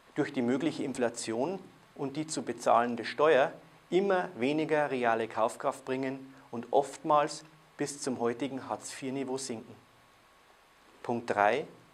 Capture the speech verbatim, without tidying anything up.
durch die mögliche Inflation und die zu bezahlende Steuer immer weniger reale Kaufkraft bringen und oftmals bis zum heutigen Hartz vier Niveau sinken. Punkt drei.